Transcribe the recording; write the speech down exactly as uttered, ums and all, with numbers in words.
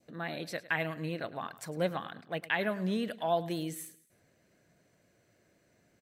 my age that I don't need a lot to live on. Like, I don't need all these